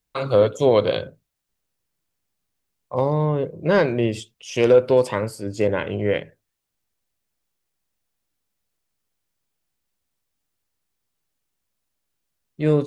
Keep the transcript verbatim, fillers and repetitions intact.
合作的。哦，那你学了多长时间啊？音乐？幼